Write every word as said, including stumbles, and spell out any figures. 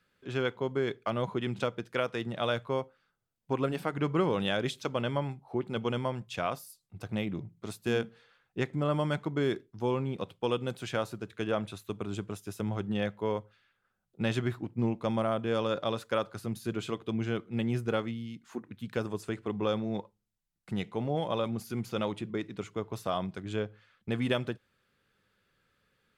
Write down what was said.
že jakoby, ano, chodím třeba pětkrát týdně, ale jako podle mě fakt dobrovolně. Já když třeba nemám chuť nebo nemám čas, tak nejdu. Prostě jakmile mám jakoby volný odpoledne, což já si teďka dělám často, protože prostě jsem hodně jako, ne, že bych utnul kamarády, ale, ale zkrátka jsem si došel k tomu, že není zdravý furt utíkat od svých problémů k někomu, ale musím se naučit být i trošku jako sám, takže nevídám teď